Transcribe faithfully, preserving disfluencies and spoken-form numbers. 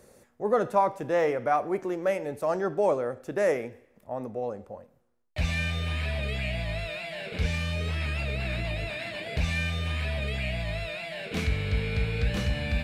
We're going to talk today about weekly maintenance on your boiler today on The Boiling Point.